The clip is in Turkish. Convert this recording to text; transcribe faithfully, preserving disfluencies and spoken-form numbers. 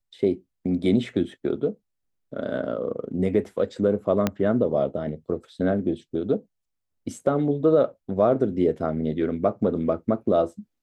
şey geniş gözüküyordu. Ee, negatif açıları falan filan da vardı. Hani profesyonel gözüküyordu. İstanbul'da da vardır diye tahmin ediyorum. Bakmadım, bakmak lazım.